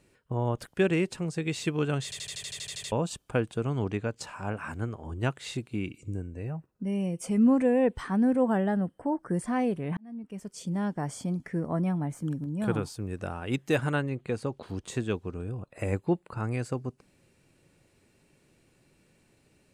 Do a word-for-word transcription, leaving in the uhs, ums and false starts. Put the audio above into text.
어, 특별히 창세기 십오 장 십팔 절은 우리가 잘 아는 언약식이 있는데요. 네, 재물을 반으로 갈라놓고 그 사이를 하나님께서 지나가신 그 언약 말씀이군요. 그렇습니다. 이때 하나님께서 구체적으로요, 애굽 강에서부터